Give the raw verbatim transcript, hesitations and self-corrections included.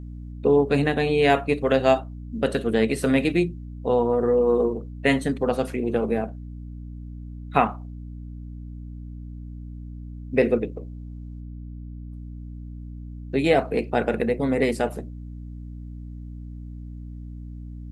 तो कहीं ना कहीं ये आपकी थोड़ा सा बचत हो जाएगी समय की भी, और टेंशन थोड़ा सा फ्री हो जाओगे आप। हाँ, बिल्कुल बिल्कुल। तो ये आप एक बार करके देखो मेरे हिसाब से।